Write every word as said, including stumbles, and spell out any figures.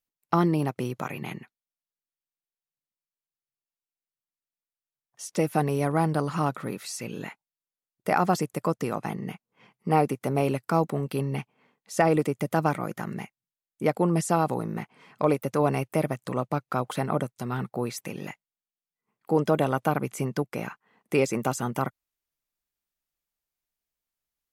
Anniina Piiparinen. Stephanie ja Randall Hargreavesille. Te avasitte kotiovenne, näytitte meille kaupunkinne, säilytitte tavaroitamme, ja kun me saavuimme, olitte tuoneet tervetulopakkauksen odottamaan kuistille. Kun todella tarvitsin tukea, tiesin tasan tarkkaan.